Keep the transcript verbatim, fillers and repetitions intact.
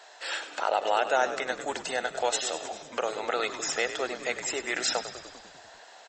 Pala vlada Albina Curtiana Kosovu, broj umrlih u svetu od infekcije virusom